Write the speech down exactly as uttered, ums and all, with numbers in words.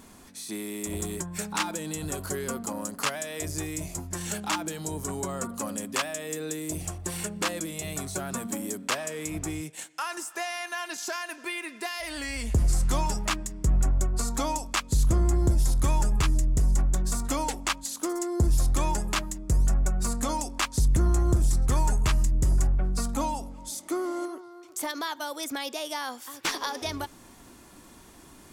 Shit, I been in the crib going crazy. I been moving work on the daily. Baby, ain't tryna be a baby. Understand, I'm just tryna be the daily. Scoop, scoop, screw, scoop, scoop, screw, scoop, scoop, screw, scoop, scoop, screw. Tomorrow is my day off. All them